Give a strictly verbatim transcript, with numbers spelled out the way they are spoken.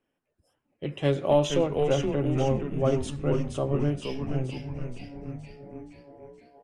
It has also attracted more widespread coverage and